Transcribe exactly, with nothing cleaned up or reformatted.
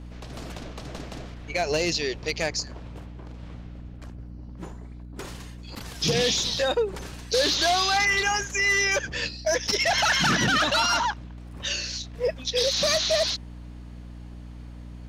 He got lasered. Pickaxe. There's no, there's no way he don't see you.